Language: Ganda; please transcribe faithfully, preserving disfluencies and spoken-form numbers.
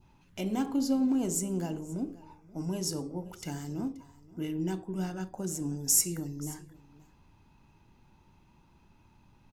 Ennaku z'omwezi nga lumu omwezi ogwokutaano lwe lunaku lw'abakozi mu nsi yonna.